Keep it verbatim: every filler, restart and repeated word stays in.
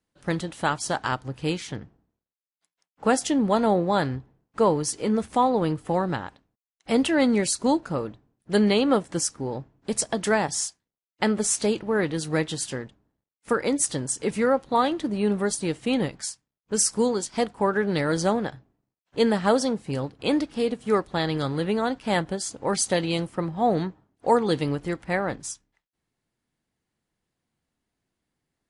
printed FAFSA application. Question one oh one goes in the following format. Enter in your school code, the name of the school, its address, and the state where it is registered. For instance, if you're applying to the University of Phoenix, the school is headquartered in Arizona. In the housing field, indicate if you are planning on living on campus or studying from home or living with your parents.